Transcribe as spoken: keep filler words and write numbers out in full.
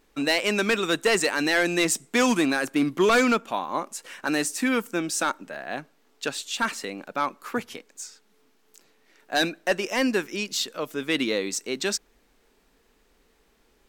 And they're in the middle of the desert, and they're in this building that has been blown apart, and there's two of them sat there just chatting about cricket. Um, at the end of each of the videos, it just